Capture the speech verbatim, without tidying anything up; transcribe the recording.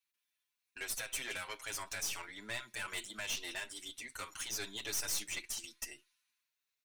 Le statut de la représentation lui-même permet d'imaginer l'individu comme prisonnier de sa subjectivité.